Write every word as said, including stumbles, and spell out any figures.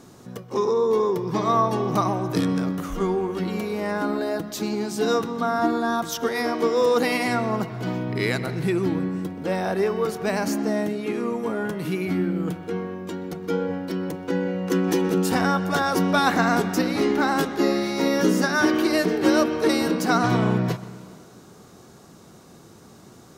Oh, oh, oh, then the cruel realities of my life scrambled in, and I knew that it was best that you weren't here. Time flies by day by day as I get nothing done.